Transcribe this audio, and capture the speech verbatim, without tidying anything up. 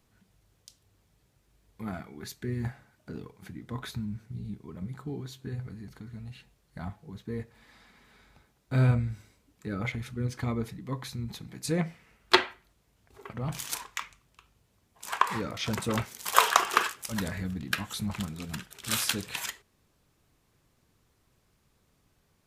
äh, U S B, also für die Boxen oder Micro-U S B, weiß ich jetzt gerade gar nicht. Ja, U S B. Ähm, ja, wahrscheinlich Verbindungskabel für die Boxen zum P C. Oder? Ja, scheint so. Und ja, hier haben wir die Boxen nochmal in so einem Plastik.